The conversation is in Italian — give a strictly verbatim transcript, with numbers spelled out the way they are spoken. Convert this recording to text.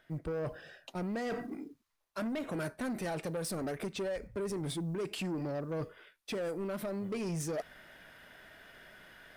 un po' a me a me come a tante altre persone, perché c'è per esempio su Black Humor c'è una fanbase